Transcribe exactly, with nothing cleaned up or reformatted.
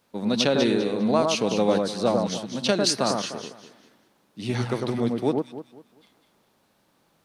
Вначале младшую отдавать замуж, вначале старшую. Яков думает, вот